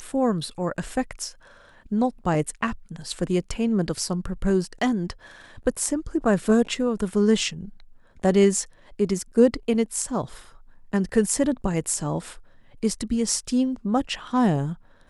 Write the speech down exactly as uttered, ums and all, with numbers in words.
forms or effects, not by its aptness for the attainment of some proposed end, but simply by virtue of the volition, that is, it is good in itself, and considered by itself, is to be esteemed much higher